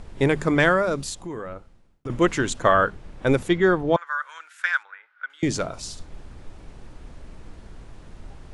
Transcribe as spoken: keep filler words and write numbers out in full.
In a camera obscura, the butcher's cart, and the figure of one of our own family amuse us.